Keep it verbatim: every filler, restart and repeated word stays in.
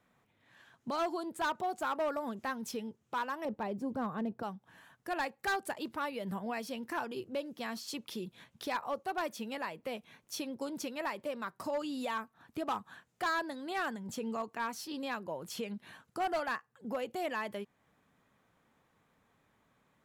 无分查甫查某拢会当穿，别人的牌子敢有安尼讲？搁来九十一趴远红外线靠你免惊湿气，徛乌搭摆穿喺内底，穿裙穿喺内底嘛可以啊，对无？加两领两千五，加四领五千，搁落来月底来的。